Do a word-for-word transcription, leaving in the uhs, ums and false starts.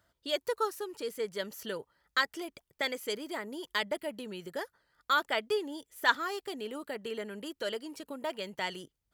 ఎత్తు కోసం చేసే జంప్స్లో, అథ్లెట్ తన శరీరాన్ని అడ్డకడ్డీ మీదుగా, ఆ కడ్డీని సహాయక నిలువు కడ్డీల నుండి తొలగించకుండా గెంతాలి.